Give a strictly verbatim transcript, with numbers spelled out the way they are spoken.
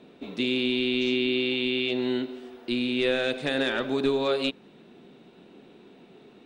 الدين إياك نعبد وإياك